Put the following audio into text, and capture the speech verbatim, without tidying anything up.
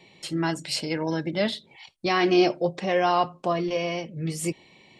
Geçilmez bir şehir olabilir. Yani opera, bale, müzik